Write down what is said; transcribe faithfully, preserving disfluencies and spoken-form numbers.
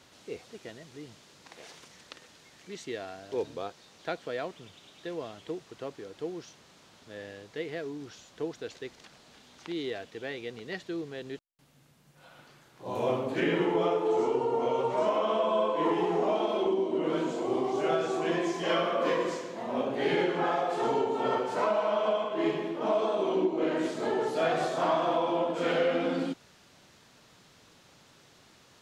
Ja, det kan nemt blive. Vi siger åbenbart tak for i aften. Det var to på Toppy og Toes med det her uges torsdagslæg. Vi er tilbage igen i næste uge med et nyt.